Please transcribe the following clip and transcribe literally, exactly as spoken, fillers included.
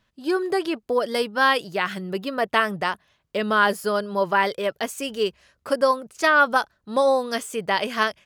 ꯌꯨꯝꯗꯒꯤ ꯄꯣꯠ ꯂꯩꯕ ꯌꯥꯍꯟꯕꯒꯤ ꯃꯇꯥꯡꯗ ꯑꯦꯃꯥꯖꯣꯟ ꯃꯣꯕꯥꯏꯜ ꯑꯦꯞ ꯑꯁꯤꯒꯤ ꯈꯨꯗꯣꯡꯆꯥꯕ ꯃꯑꯣꯡ ꯑꯁꯤꯗ ꯑꯩꯍꯥꯛ